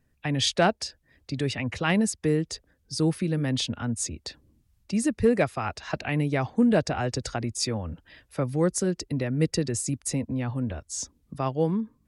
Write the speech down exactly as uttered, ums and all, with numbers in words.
Eine Stadt, die durch ein kleines Bild so viele Menschen anzieht. Diese Pilgerfahrt hat eine jahrhundertealte Tradition, verwurzelt in der Mitte des siebzehnten Jahrhunderts. Warum?